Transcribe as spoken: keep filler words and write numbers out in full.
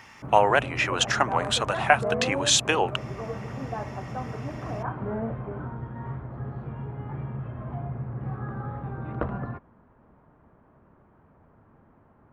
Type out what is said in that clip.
Already she was trembling so that half the tea was spilled.